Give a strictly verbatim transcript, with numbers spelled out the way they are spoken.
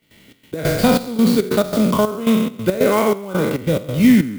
That's Tuscaloosa Custom Carbine. They are the one that can help you